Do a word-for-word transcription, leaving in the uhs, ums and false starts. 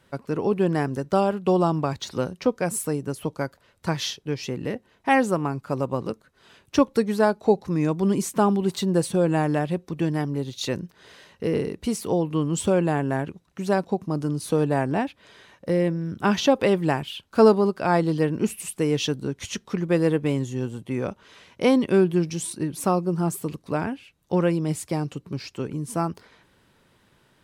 sokakları o dönemde dar, dolambaçlı, çok az sayıda sokak taş döşeli, her zaman kalabalık. Çok da güzel kokmuyor. Bunu İstanbul için de söylerler hep bu dönemler için. E, pis olduğunu söylerler, güzel kokmadığını söylerler. E, ahşap evler, kalabalık ailelerin üst üste yaşadığı küçük kulübelere benziyordu diyor. En öldürücü salgın hastalıklar orayı mesken tutmuştu. İnsan